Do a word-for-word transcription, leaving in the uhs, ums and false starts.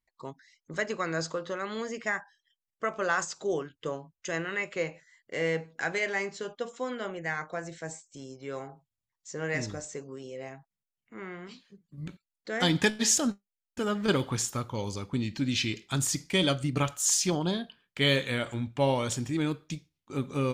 Ecco, infatti quando ascolto la musica proprio la ascolto, cioè non è che eh, averla in sottofondo mi dà quasi fastidio se non riesco a Mm. seguire. Mm. B- Ah, Te? interessante davvero questa cosa. Quindi tu dici, anziché la vibrazione, che è un po' sentiti meno ti- eh,